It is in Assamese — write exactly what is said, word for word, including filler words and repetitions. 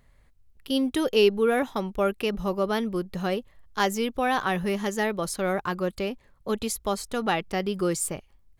কিন্তু এইবোৰৰ সম্পৰ্কে ভগৱান বুদ্ধই আজিৰ পৰা আঢ়ৈ হাজাৰ বছৰৰ আগতে অতি স্পষ্ট বাৰ্তা দি গৈছে।